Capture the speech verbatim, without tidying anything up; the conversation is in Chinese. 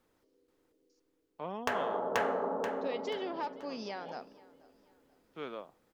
哦，对，这就是它不一样的。对的，